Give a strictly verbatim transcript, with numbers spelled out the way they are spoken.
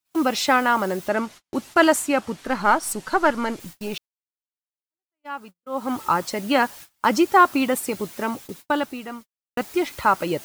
वर्षाणामनन्तरम् उत्पलस्य पुत्रः सुखवर्मन् इत्येषः विद्रोहम् आचर्य अजितापीडस्य पुत्रम् उत्पलपीडं प्रत्यष्ठापयत्।